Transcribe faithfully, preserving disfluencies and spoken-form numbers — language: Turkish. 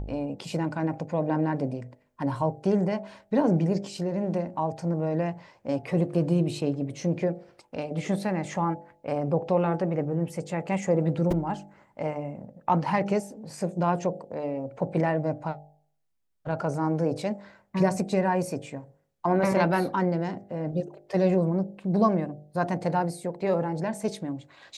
e, kişiden kaynaklı problemler de değil. Hani halk değil de biraz bilir kişilerin de altını böyle e, körüklediği bir şey gibi. Çünkü e, düşünsene şu an e, doktorlarda bile bölüm seçerken şöyle bir durum var. E, herkes sırf daha çok e, popüler ve para kazandığı için plastik cerrahi seçiyor. Ama mesela Evet. ben anneme e, bir optoloji uzmanı bulamıyorum. Zaten tedavisi yok diye öğrenciler seçmiyormuş.